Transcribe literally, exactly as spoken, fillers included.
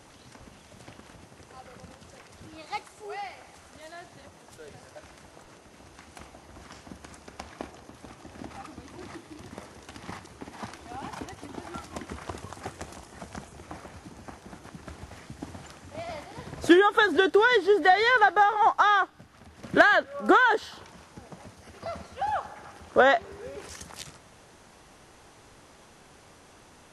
Il est red fou. Ouais, viens là, c'est. Celui en face de toi est juste derrière la barre en A. Là, gauche. Ouais.